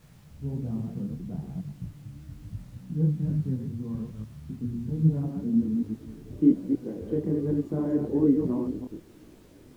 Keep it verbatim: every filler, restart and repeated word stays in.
slow down towards the back. Just have to absorb. You can hold it up and then keep your chicken inside, or you don't.